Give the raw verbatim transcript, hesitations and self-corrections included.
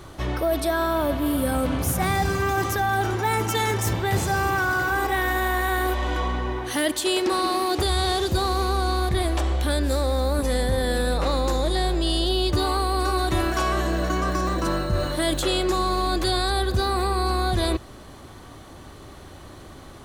کجا بیام سر و تربتت بذارم؟ هر کی مادر داره پناه عالمی داره، هر کی